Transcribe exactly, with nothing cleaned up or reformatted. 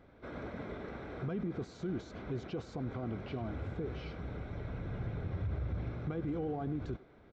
Maybe the Seuss is just some kind of giant fish. Maybe all I need to